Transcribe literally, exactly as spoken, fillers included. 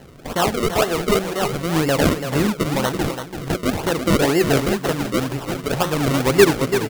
ಒಂದೂರ ಹದಿನೇಳರ ಜೂನ್ ತಿಂಗಳಲ್ಲಿ ಬ್ರಿಟಿಷ್ ಸರ್ಕಾರವು ಗಮನಿಸಿದ ಗೃಹವನ್ನು ಒಡೆಯುವುದು